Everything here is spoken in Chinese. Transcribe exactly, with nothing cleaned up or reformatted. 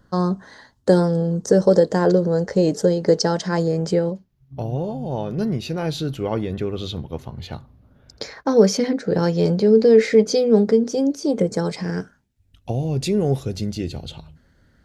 嗯，等最后的大论文可以做一个交叉研究。哦，那你现在是主要研究的是什么个方向？啊，我现在主要研究的是金融跟经济的交叉。哦，金融和经济的交叉。